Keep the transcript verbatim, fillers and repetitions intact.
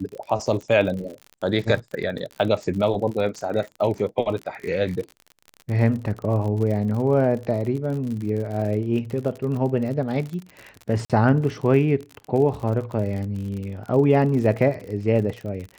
حصل فعلا يعني. فدي كانت يعني حاجه في دماغه برضه، هي مساعدة قوي في حوار التحقيقات ده. فهمتك. اه هو يعني هو تقريبا بيبقى ايه، تقدر تقول ان هو بني ادم عادي بس عنده شوية قوة خارقة يعني، او يعني ذكاء زيادة شوية.